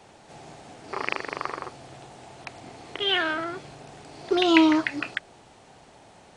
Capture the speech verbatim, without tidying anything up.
Meow. Meow.